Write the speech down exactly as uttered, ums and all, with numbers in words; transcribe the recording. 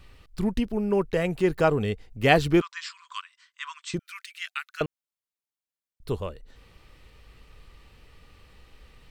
ত্রুটিপূর্ণ ট্যাঙ্কের কারণে গ্যাস বেরোতে শুরু করে এবং ছিদ্রটিকে আটকানোর জন্য ব্যর্থ হয়।